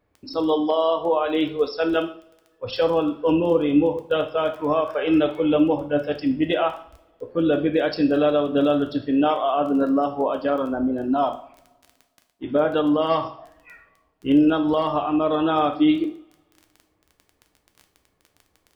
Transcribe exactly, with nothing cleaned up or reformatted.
صلى الله عليه وسلم وشر الأمور محدثاتها فإن كل محدثة بدعة وكل بدعة ضلالة ودلالة في النار أعاذنا الله وأجارنا من النار. عباد الله، إن الله أمرنا في